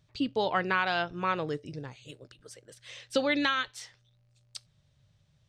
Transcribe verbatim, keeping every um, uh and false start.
people are not a monolith, even I hate when people say this. So we're not